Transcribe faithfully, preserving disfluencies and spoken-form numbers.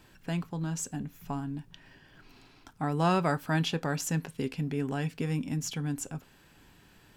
thankfulness and fun. Our love, our friendship, our sympathy can be life-giving instruments of